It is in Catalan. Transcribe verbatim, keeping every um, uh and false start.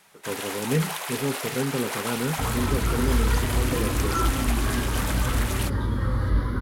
El reglament és el torrent de la Cabana dins del terme municipal de l'Artés.